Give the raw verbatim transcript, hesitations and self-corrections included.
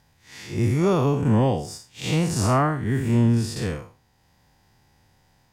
If you open rolls, chances are you're going to sue.